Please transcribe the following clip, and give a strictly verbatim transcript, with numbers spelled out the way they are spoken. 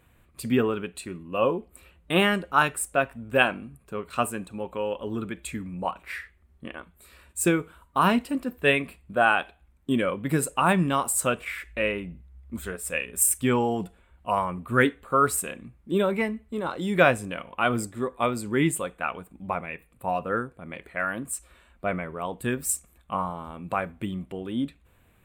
to be a little bit too low, and I expect them, to Kazu and Tomoko, a little bit too much. Yeah. So I tend to think that, you know, because I'm not such a, what should I say, skilled, um, great person. You know, again, you know, you guys know, I was gr- I was raised like that with by my father, by my parents, by my relatives, um, by being bullied.